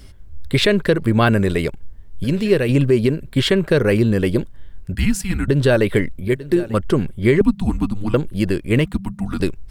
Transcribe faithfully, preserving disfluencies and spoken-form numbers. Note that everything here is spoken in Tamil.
கிஷன்கர் விமான நிலையம் இந்திய ரயில்வேயின் கிஷன்கர் ரயில் நிலையம், தேசிய நெடுஞ்சாலைகள் எட்டு மற்றும் எழுபத்து ஒன்பது மூலம் இது இணைக்கப்பட்டுள்ளது.